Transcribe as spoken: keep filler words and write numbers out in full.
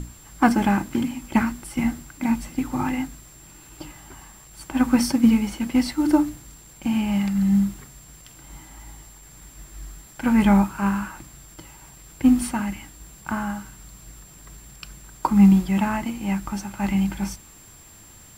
adorabili, grazie, grazie di cuore. Spero questo video vi sia piaciuto e proverò a pensare a come migliorare e a cosa fare nei prossimi